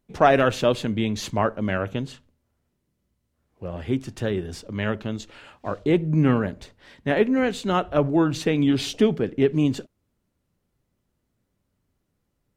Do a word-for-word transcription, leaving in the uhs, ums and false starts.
pride ourselves in being smart Americans. Well, I hate to tell you this, Americans are ignorant. Now, ignorance is not a word saying you're stupid. It means